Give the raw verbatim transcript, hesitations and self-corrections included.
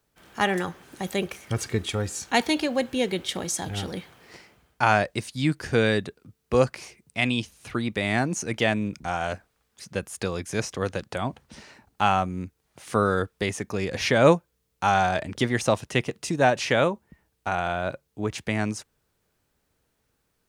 I don't know. I think that's a good choice. I think it would be a good choice, actually. Yeah. Uh, if you could book any three bands, again, uh, that still exist or that don't, um, for basically a show, uh, and give yourself a ticket to that show, uh, which bands